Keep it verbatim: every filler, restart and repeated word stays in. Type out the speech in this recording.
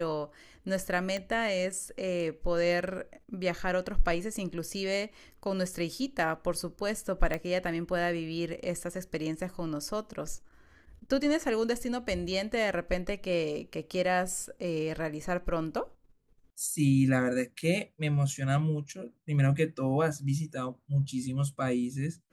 Pero nuestra meta es eh, poder viajar a otros países, inclusive con nuestra hijita, por supuesto, para que ella también pueda vivir estas experiencias con nosotros. ¿Tú tienes algún destino pendiente de repente que, que quieras eh, realizar pronto? Sí, la verdad es que me emociona mucho. Primero que todo, has visitado muchísimos países